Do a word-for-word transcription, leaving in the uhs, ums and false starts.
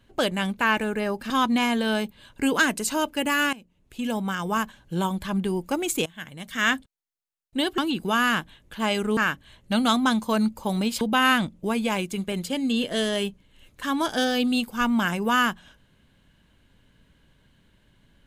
เปิดหนังตาเร็วๆชอบแน่เลยหรืออาจจะชอบก็ได้พี่โลมาว่าลองทำดูก็ไม่เสียหายนะคะเนื้อเพลงอีกว่าใครรู้ค่ะน้องๆบางคนคงไม่รู้บ้างว่าใหญ่จึงเป็นเช่นนี้เอ่ยคำว่าเอ่ยมีความหมายว่า